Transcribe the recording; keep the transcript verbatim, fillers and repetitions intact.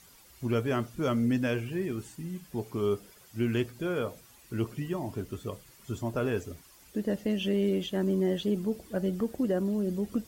vous l'avez un peu aménagé aussi pour que le lecteur, le client en quelque sorte, se sente à l'aise. Tout à fait, j'ai aménagé beaucoup, avec beaucoup d'amour et beaucoup de